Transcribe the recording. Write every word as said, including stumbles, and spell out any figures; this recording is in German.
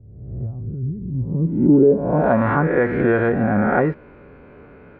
Schule, eine Handwerkslehre in einer Eis